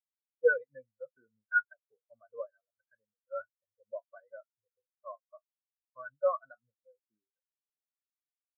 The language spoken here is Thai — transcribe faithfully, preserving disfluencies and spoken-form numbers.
เจออีกหนึ่งก็คือมีการใส่สูตรเข้ามาด้วยนะมันไม่ใช่เนื้ออย่างผมบอกไปก็ผมชอบก็เพราะฉะนั้นก็อันดับหนึ่งเลยคือ